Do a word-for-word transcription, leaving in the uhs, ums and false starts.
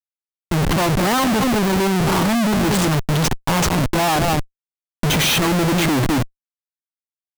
And fall down before the Lord, humble yourself, just ask God to show me the truth.